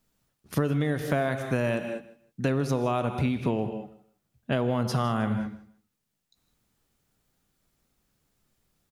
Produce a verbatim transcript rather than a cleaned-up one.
for the mere fact that there was a lot of people at one time